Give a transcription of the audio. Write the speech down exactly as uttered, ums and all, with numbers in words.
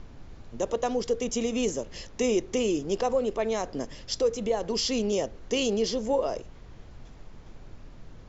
Да потому что ты телевизор. Ты, ты, никого не понятно, что тебя души нет. Ты не живой.